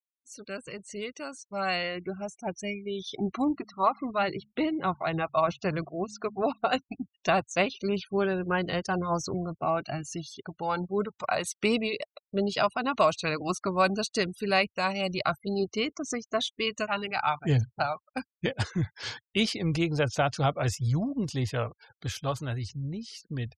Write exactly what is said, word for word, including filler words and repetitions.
dass du das erzählt hast, weil du hast tatsächlich einen Punkt getroffen, weil ich bin auf einer Baustelle groß geworden. Tatsächlich wurde mein Elternhaus umgebaut, als ich geboren wurde. Als Baby bin ich auf einer Baustelle groß geworden. Das stimmt. Vielleicht daher die Affinität, dass ich da später dran gearbeitet ja. habe. Ja. Ich im Gegensatz dazu habe als Jugendlicher beschlossen, dass ich nicht mit